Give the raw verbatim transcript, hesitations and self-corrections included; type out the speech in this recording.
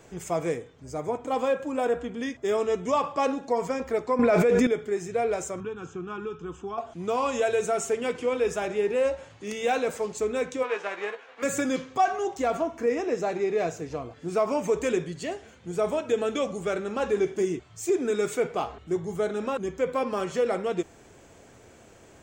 une faveur. Nous avons travaillé pour la République et on ne doit pas nous convaincre, comme l'avait dit le président de l'Assemblée nationale l'autre fois. Non, il y a les enseignants qui ont les arriérés, il y a les fonctionnaires qui ont les arriérés. Mais ce n'est pas nous qui avons créé les arriérés à ces gens-là. Nous avons voté le budget, nous avons demandé au gouvernement de le payer. S'il ne le fait pas, le gouvernement ne peut pas manger la noix de...